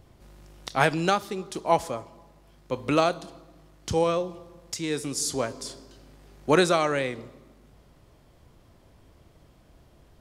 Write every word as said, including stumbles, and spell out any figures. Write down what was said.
I have nothing to offer but blood, toil, tears, and sweat. What is our aim?